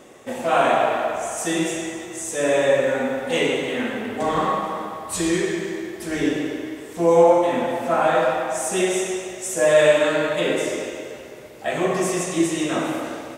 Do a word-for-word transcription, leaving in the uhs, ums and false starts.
Five, six, seven, eight, and one, two, three, four, and five, six, seven, eight. I hope this is easy enough.